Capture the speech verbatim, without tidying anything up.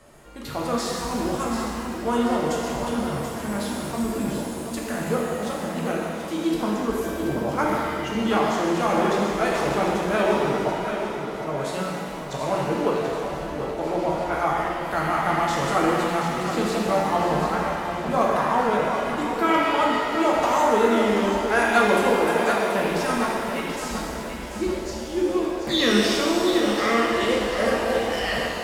挑战十八罗汉吗？万一让我去挑战呢？看看是否他们对手，这感觉好像很一般。第一团就是复活罗汉了，兄弟啊，手下留情，哎，手下留情，哎，我很好，哎，那我先找到你的落点，我我我我，哎啊，干嘛干嘛？手下留情啊！先先不要打我啊！不要打我呀！你干嘛？你不要打我呀你！哎哎，我错我错，哎，等一下嘛，哎，急了，变身。